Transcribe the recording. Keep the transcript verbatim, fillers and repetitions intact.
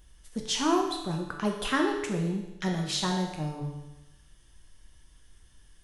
The charms broke, I cannot dream, and I shanna go.